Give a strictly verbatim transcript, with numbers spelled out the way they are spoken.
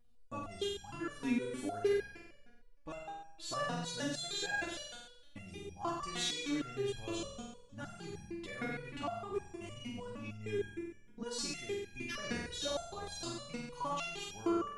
of his wonderfully good fortune. But silence meant success, and he locked his secret in his bosom, not even daring to talk with anyone he knew, lest he should betray himself by some incautious word